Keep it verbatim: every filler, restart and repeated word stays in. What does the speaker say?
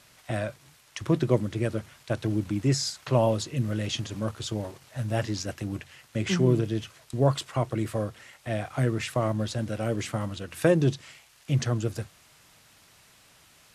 uh, to put the government together, that there would be this clause in relation to Mercosur, and that is that they would make sure mm-hmm. that it works properly for uh, Irish farmers, and that Irish farmers are defended in terms of the